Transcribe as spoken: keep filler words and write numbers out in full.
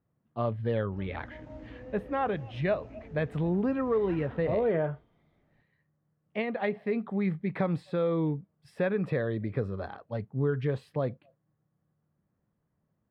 of their reaction. That's not a joke. That's literally a thing. Oh, yeah. And I think we've become so sedentary because of that. Like, we're just, like,